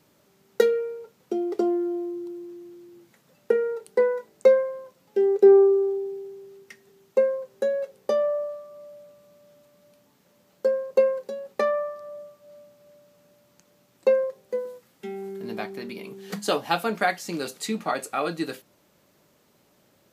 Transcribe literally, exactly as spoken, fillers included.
And then back to the beginning. So have fun practicing those two parts. I would do the